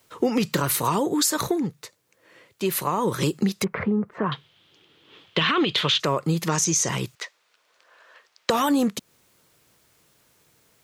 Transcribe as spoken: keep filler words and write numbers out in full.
und mit einer Frau rauskommt. Die Frau redet mit dem Kind zusammen. Der Hamid versteht nicht, was sie sagt. Da nimmt